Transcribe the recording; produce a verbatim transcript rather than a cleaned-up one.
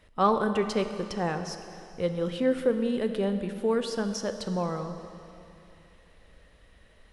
I'll undertake the task, and you'll hear from me again before sunset tomorrow.